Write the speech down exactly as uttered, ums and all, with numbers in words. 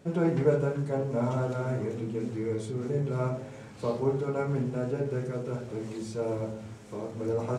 Tôi đưa thân căn na la hiện kiến đưa su lên la, pháp bồ tát nam minh na jat kata terkisah, pháp